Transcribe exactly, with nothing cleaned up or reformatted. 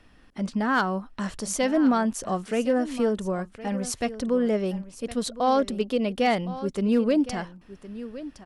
And now, after seven months of regular field work and respectable living, it was all to begin again with the new winter.